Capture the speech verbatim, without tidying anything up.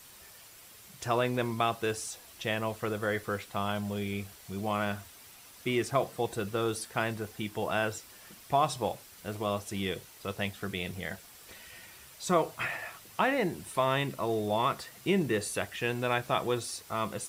telling them about this channel for the very first time. We we want to be as helpful to those kinds of people as possible, as well as to you. So thanks for being here. So I didn't find a lot in this section that I thought was um,